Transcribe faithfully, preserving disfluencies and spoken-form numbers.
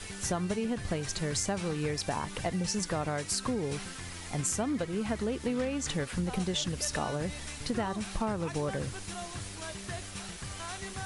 Somebody had placed her several years back at Missus Goddard's school, and somebody had lately raised her from the condition of scholar to that of parlour boarder.